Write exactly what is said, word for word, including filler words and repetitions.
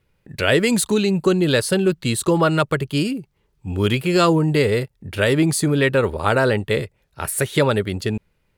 Driving school ఇంకొన్ని లెసన్లు తీసుకోమన్నప్పటికీ, మురికిగా ఉండే డ్రైవింగ్ సిమ్యులేటర్ వాడాలంటే అసహ్యమనిపించింది.